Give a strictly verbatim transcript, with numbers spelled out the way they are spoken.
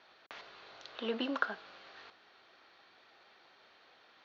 любимка